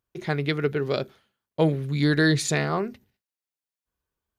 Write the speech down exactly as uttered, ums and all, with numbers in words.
kind of give it a bit of a, a weirder sound.